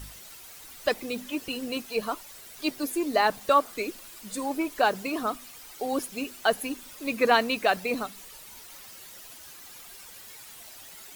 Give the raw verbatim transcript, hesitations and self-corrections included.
ਤਕਨੀਕੀ ਟੀਮ ਨੇ ਕਿਹਾ ਕੀ ਤੁਸੀਂ ਲੈਪਟਾਪ 'ਤੇ ਜੋ ਵੀ ਕਰਦੇ ਹਾਂ ਉਸ ਦੀ ਅਸੀਂ ਨਿਗਰਾਨੀ ਕਰਦੇ ਹਾਂ।